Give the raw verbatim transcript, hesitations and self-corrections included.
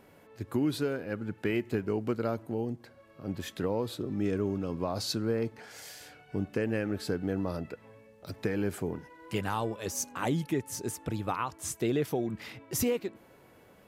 Der Cousin, eben der Peter, hat oben dran gewohnt, an der Straße, und wir unten am Wasserweg. Und dann haben wir gesagt, wir machen ein Telefon. Genau, ein eigenes, ein privates Telefon. Sie haben